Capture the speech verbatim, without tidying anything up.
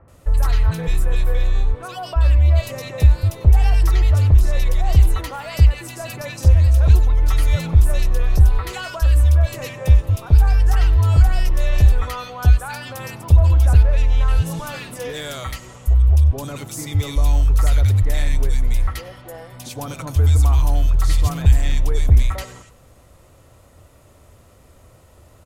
Won't ever see me alone, cause I got the gang with me. Wanna come visit my home, cause she's trying to hang with me.